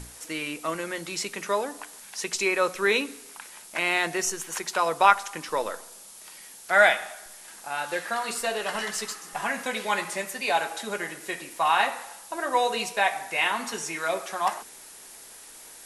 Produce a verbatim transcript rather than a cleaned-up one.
The Onumen D C controller, sixty-eight oh three, and this is the six dollar boxed controller. All right, uh, they're currently set at one thirty-one intensity out of two hundred fifty-five. I'm going to roll these back down to zero, turn off